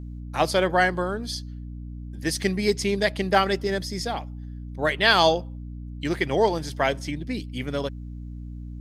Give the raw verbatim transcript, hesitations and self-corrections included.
outside of Brian Burns, this can be a team that can dominate the N F C South. But right now, you look at New Orleans as probably the team to beat, even though like